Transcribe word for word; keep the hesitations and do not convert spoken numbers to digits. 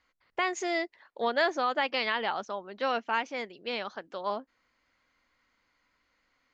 但是我那时候在跟人家聊的时候，我们就会发现里面有很多